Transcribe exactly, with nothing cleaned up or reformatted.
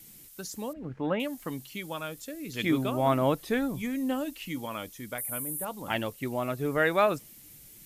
this morning with Liam from Q one oh two. He's a Q one oh two. You know Q one oh two back home in Dublin. I know Q one oh two very well.